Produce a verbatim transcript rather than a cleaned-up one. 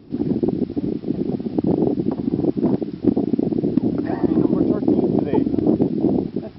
No more turkeys today.